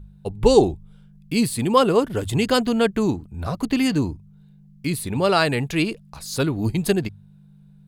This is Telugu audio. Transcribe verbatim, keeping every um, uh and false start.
అబ్బో! ఈ సినిమాలో రజనీకాంత్ ఉన్నట్టు నాకు తెలియదు. ఈ సినిమాలో ఆయన ఎంట్రీ అస్సలు ఊహించనిది.